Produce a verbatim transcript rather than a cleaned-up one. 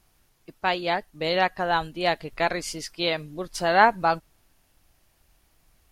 Epaiak beherakada handiak ekarri zizkien burtsara bankuei.